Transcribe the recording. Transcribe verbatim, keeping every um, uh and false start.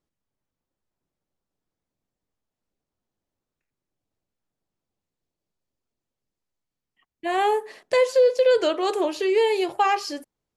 啊，但是这个德国同事愿意花时间。